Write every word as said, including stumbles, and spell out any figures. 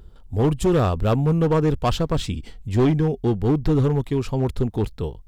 মৌর্যরা ব্রাহ্মণ্যবাদের পাশাপাশি জৈন ও বৌদ্ধধর্মকেও সমর্থন করত।